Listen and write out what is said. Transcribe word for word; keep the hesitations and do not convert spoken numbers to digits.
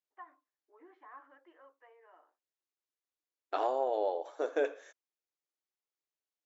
但我又想要喝第二杯了。哦，呵呵。